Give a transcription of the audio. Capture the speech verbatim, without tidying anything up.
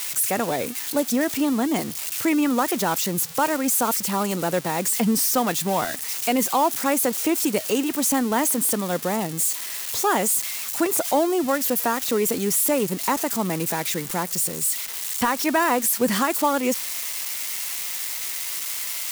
getaway, like European linen, premium luggage options, buttery soft Italian leather bags, and so much more. And is all priced at fifty to eighty percent less than similar brands. Plus, Quince only works with factories that use safe and ethical manufacturing practices. Pack your bags with high-quality...